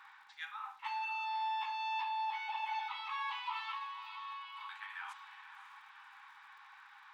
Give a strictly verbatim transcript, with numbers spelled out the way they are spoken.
together. Okay, now.